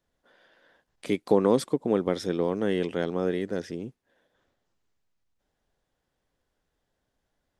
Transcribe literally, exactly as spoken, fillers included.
que conozco como el Barcelona y el Real Madrid, así.